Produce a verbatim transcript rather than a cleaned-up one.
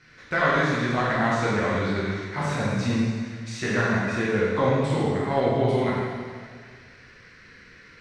待会就其实要跟他深聊，就是他曾经写了哪些的工作，然后或者说哪